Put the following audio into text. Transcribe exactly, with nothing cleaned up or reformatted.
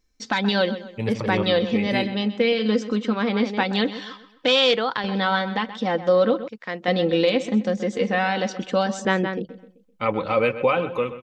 Español, En español, español. ok. Y, Generalmente lo escucho más en español, pero hay una banda que adoro que canta en inglés, entonces esa la escucho bastante. a, a ver, ¿cuál? ¿Cuál?